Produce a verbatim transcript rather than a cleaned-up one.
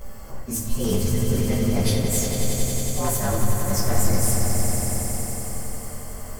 is paved with inventions, also expresses.